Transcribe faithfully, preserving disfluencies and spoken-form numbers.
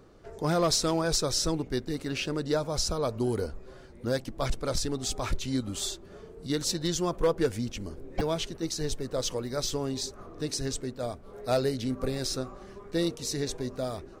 Com relação a essa ação do P T, que ele chama de avassaladora, né, que parte para cima dos partidos, e ele se diz uma própria vítima. Eu acho que tem que se respeitar as coligações, tem que se respeitar a lei de imprensa, tem que se respeitar